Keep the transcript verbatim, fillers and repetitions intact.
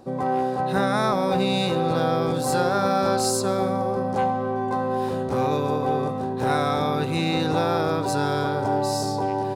how he loves us so. Oh, how he loves us.